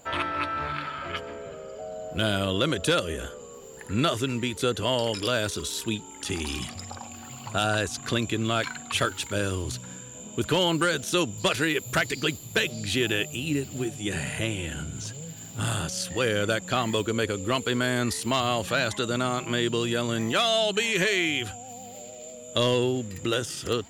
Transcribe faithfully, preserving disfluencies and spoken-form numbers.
Now, let me tell you, nothing beats a tall glass of sweet tea. Ice clinking like church bells, with cornbread so buttery it practically begs you to eat it with your hands. I swear that combo can make a grumpy man smile faster than Aunt Mabel yelling, "Y'all behave!" Oh, bless her